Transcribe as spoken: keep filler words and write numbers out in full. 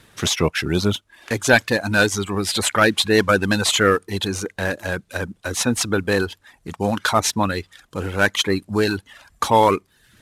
infrastructure, is it? Exactly, and as it was described today by the Minister, it is a, a, a sensible bill. It won't cost money, but it actually will call